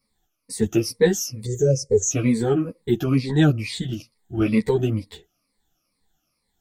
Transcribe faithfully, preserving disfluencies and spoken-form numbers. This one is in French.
Cette espèce, Vivaspes cerizum, est originaire du Chili, où elle est endémique.